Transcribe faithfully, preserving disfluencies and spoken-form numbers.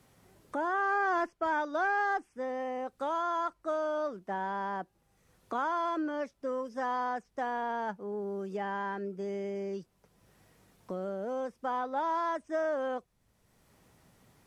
Қас баласы қақылдап, қамыш тұзаста уям дейді. Қыз баласы